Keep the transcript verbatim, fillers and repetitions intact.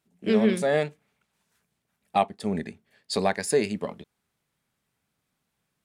You know what I'm Mm-hmm. saying? Opportunity. So like I said, he brought this